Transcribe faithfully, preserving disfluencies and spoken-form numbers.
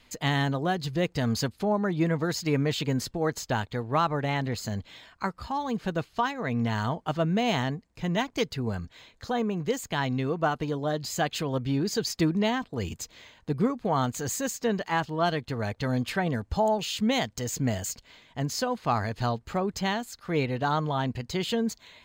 and alleged victims of former University of Michigan sports doctor Robert Anderson are calling for the firing now of a man connected to him, claiming this guy knew about the alleged sexual abuse of student athletes. The group wants Assistant Athletic Director and trainer Paul Schmidt dismissed, and so far have held protests, created online petitions,